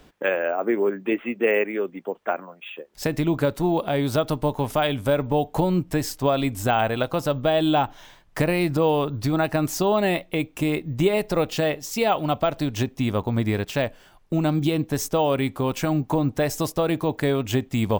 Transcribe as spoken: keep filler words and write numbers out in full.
eh, avevo il desiderio di portarlo in scena. Senti Luca, tu hai usato poco fa il verbo contestualizzare. La cosa bella, credo, di una canzone è che dietro c'è sia una parte oggettiva, come dire, c'è un ambiente storico, c'è un contesto storico che è oggettivo,